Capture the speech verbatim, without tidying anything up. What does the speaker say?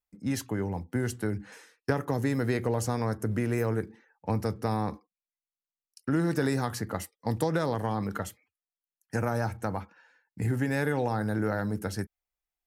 iskujuhlan pystyyn. Jarkkohan viime viikolla sanoi, että Billy oli, on tota, lyhyt ja lihaksikas, on todella raamikas ja räjähtävä, niin hyvin erilainen lyöjä, mitä sitten